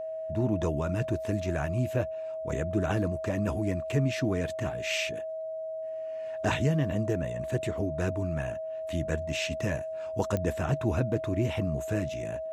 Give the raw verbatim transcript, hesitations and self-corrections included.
دور دوامات الثلج العنيفة ويبدو العالم كأنه ينكمش ويرتعش. أحيانا عندما ينفتح باب ما في برد الشتاء وقد دفعته هبة ريح مفاجئة